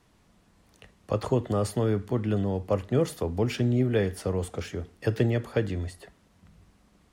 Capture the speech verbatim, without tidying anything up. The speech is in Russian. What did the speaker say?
Подход на основе подлинного партнерства больше не является роскошью — это необходимость.